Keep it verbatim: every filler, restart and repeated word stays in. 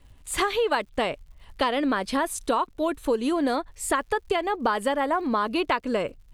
उत्साही वाटतंय, कारण माझ्या स्टॉक पोर्टफोलिओनं सातत्यानं बाजाराला मागे टाकलंय.